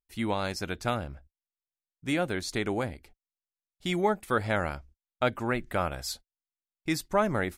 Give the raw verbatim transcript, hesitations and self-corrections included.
few eyes at a time. The others stayed awake. He worked for Hera, a great goddess. His primary